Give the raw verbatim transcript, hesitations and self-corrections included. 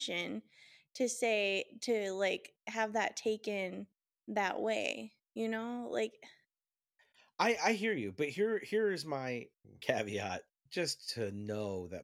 to say, to like have that taken that way, you know, like. I, I hear you, but here here is my caveat, just to know that